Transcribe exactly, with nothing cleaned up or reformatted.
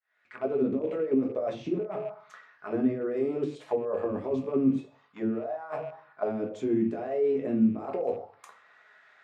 Had an adultery with Bathsheba, and then he arranged for her husband Uriah uh, to die in battle.